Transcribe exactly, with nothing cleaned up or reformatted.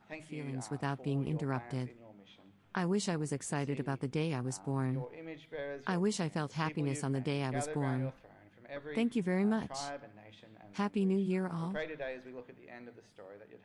feelings without being interrupted. I wish I was excited about the day I was born. I wish I felt happiness on the day I was born. Thank you very much. Happy New Year all.